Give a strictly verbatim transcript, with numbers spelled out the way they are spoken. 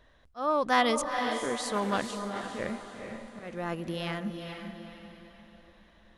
Oh, that is ever so much better, cried Raggedy Ann.